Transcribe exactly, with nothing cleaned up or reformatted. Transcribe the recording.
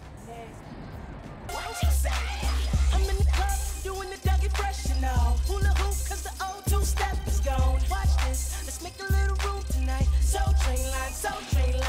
What you say? I'm in the club doing the Dougie Fresh, you know. Hula hoop cause the old two-step is gone. Watch this, let's make a little room tonight. Soul Train line, Soul Train line.